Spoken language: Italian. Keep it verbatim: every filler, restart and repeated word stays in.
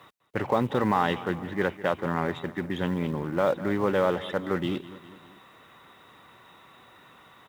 Per quanto ormai quel disgraziato non avesse più bisogno di nulla, lui voleva lasciarlo lì